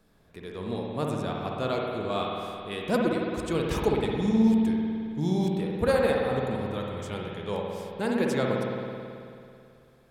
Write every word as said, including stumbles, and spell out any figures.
けれども、まずじゃあ働くは、えー、W を口をねタコみたいにうーってうーって、これはね歩くも働くも一緒なんだけど、何が違うかと